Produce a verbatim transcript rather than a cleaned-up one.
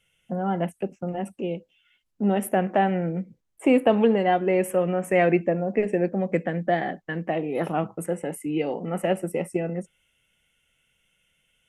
¿no? A las personas que no están tan, sí, están vulnerables o no sé, ahorita, ¿no? Que se ve como que tanta, tanta guerra o cosas así, o no sé, asociaciones.